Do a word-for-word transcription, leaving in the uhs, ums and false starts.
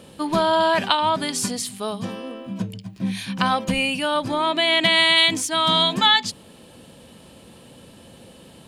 what all this is for. I'll be your woman and so much